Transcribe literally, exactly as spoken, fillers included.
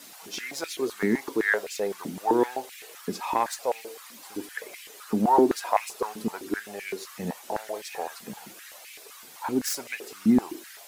Jesus was very clear in saying the world is hostile to the faith. The world is hostile to the good news, and it always has been. I would submit to you